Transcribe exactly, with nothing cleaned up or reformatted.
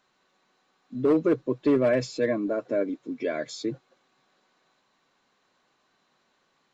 Dove poteva essere andata a rifugiarsi?